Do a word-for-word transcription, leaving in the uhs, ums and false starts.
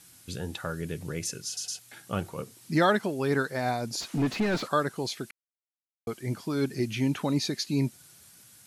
and targeted races, unquote. The article later adds, Natina's articles for include a June twenty sixteen